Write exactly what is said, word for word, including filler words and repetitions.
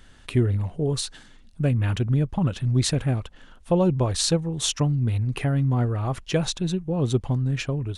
Procuring a horse, they mounted me upon it, and we set out, followed by several strong men carrying my raft just as it was upon their shoulders.